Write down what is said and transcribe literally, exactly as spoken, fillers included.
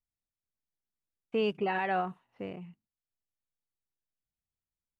Sí, claro, sí.